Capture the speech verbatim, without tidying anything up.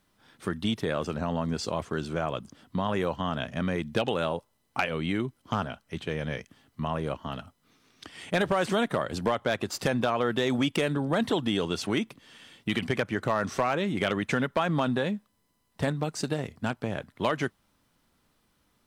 for details on how long this offer is valid. Molly Ohana, M A L L I O U, Hana, H A N A, Molly Ohana. Enterprise Rent-A-Car has brought back its ten dollars a day weekend rental deal this week. You can pick up your car on Friday. You got to return it by Monday. ten bucks a day, not bad. Larger